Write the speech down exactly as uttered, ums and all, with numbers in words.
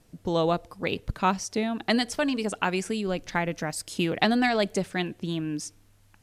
blow up grape costume. And it's funny because obviously you like try to dress cute, and then there are like different themes